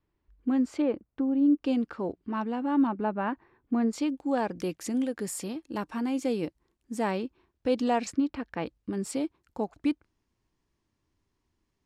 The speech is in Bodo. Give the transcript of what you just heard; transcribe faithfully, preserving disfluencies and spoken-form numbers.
मोनसे टूरिं केनखौ माब्लाबा माब्लाबा मोनसे गुवार डेकजों लोगोसे लाफानाय जायो, जाय पैडलार्सनि थाखाय मोनसे 'क'कपिट'।